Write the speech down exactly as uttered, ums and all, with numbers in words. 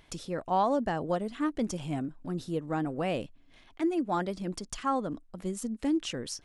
to hear all about what had happened to him when he had run away, and they wanted him to tell them of his adventures.